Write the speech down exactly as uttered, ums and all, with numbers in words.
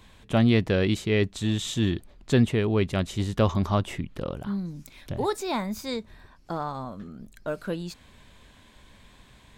专业的一些知识、正确的卫教，其实都很好取得啦。嗯，不过既然是呃儿科医